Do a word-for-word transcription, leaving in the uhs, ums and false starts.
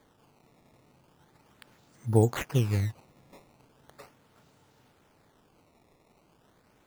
Бокс тв.